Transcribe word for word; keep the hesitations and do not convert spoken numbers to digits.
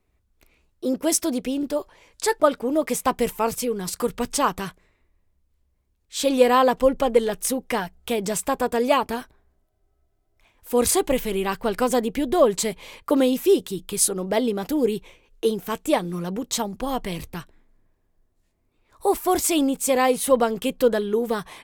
In questo dipinto c'è qualcuno che sta per farsi una scorpacciata. Sceglierà la polpa della zucca che è già stata tagliata? Forse preferirà qualcosa di più dolce, come i fichi, che sono belli maturi e infatti hanno la buccia un po' aperta. O forse inizierà il suo banchetto dall'uva